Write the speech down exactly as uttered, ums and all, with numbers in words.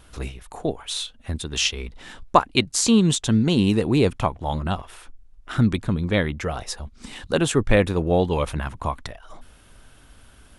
"Of course," answered the shade, "but it seems to me that we have talked long enough. I'm becoming very dry, so let us repair to the Waldorf and have a cocktail."